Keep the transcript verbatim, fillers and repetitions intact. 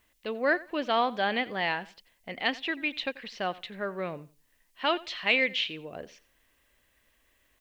The work was all done at last, and Esther betook herself to her room. How tired she was!